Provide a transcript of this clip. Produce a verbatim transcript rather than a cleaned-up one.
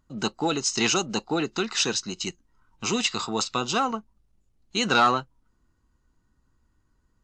да колет, стрижет да колет, только шерсть летит. Жучка хвост поджала и драла.